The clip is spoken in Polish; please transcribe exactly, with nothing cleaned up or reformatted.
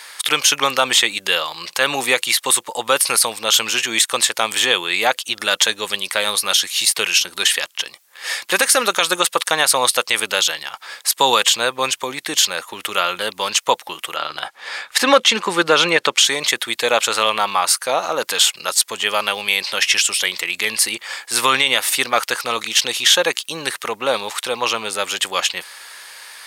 w którym przyglądamy się ideom, temu w jaki sposób obecne są w naszym życiu i skąd się tam wzięły, jak i dlaczego wynikają z naszych historycznych doświadczeń. Pretekstem do każdego spotkania są ostatnie wydarzenia, społeczne bądź polityczne, kulturalne bądź popkulturalne. W tym odcinku wydarzenie to przyjęcie Twittera przez Elona Muska, ale też nadspodziewane umiejętności sztucznej inteligencji, zwolnienia w firmach technologicznych i szereg innych problemów, które możemy zawrzeć właśnie